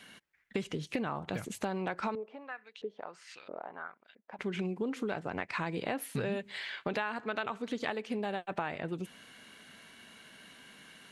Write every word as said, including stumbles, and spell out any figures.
Richtig, genau. Das ja. ist dann, da kommen Kinder wirklich aus einer katholischen Grundschule, also einer K G S. Mhm. Äh, und da hat man dann auch wirklich alle Kinder dabei. Also bis